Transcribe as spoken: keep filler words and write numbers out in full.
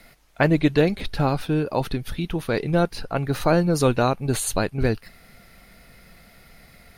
Eine Gedenktafel auf dem Friedhof erinnert an gefallene Soldaten des Zweiten Weltkriegs.